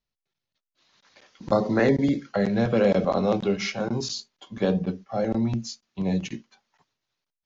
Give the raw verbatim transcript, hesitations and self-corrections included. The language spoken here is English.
But maybe I never have another chance to get the pyramids in Egypt.